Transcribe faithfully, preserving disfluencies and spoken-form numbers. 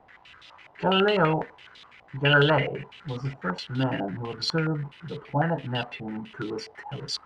Galileo Galilei was the first man who observed the planet Neptune through a telescope.